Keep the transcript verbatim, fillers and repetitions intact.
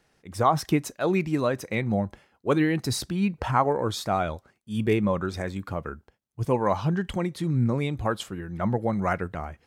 exhaust kits, L E D lights, and more. Whether you're into speed, power, or style, eBay Motors has you covered. With over one hundred twenty-two million parts for your number one ride or die.